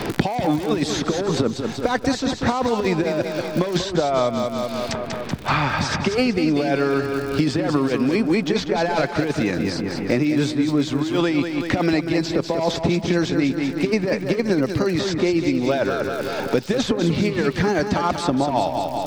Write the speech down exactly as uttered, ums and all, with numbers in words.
Paul really scolds them. In fact, this is probably the most um, scathing letter he's ever written. We, we just got out of Corinthians, and he was, he was really coming against the false teachers, and he gave, that, gave them a pretty scathing letter. But this one here kind of tops them all.